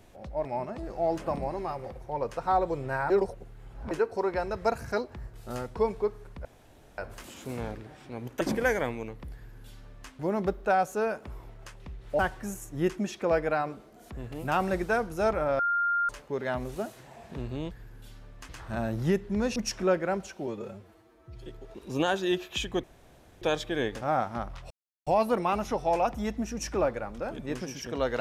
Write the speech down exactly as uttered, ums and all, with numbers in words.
ormoni old tomoni mana bu holatda hali bu narida quriganda bir xil ko'm-ko'k. Tushunarli. Shuna bitta kilogramm buni. Buni bittasi sakkiz yetmish kilogramm. Namligida bizlar ko'rganmizda. yetmish uch kilogramm chiqdi. Значит, ikki kishi ko'tarish kerak. Ha, ha. Hozir mana shu holat yetmish uch kilogrammda, yetmish uch kilogramm.